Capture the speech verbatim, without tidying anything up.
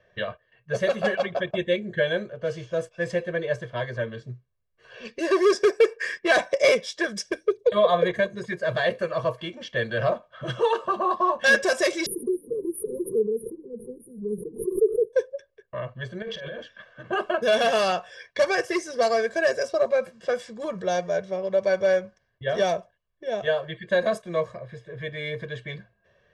Ja, das hätte ich mir übrigens bei dir denken können, dass ich das, das hätte meine erste Frage sein müssen. Ja, ey, stimmt. So, aber wir könnten das jetzt erweitern, auch auf Gegenstände, ha? Äh, tatsächlich. Ah, willst du eine Challenge? Ja, können wir als nächstes machen, weil wir können jetzt erstmal noch bei, bei Figuren bleiben einfach, oder bei, bei, ja. ja. Ja. Ja, wie viel Zeit hast du noch für, für, die, für das Spiel?